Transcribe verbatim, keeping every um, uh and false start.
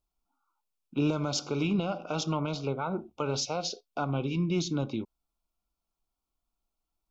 La mescalina és només legal per a certs amerindis natius.